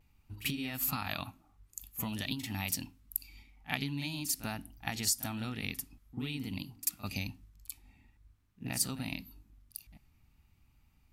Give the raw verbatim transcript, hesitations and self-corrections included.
P D F file from the internet. I didn't make it, but I just downloaded it. Reading. Okay. Let's open it.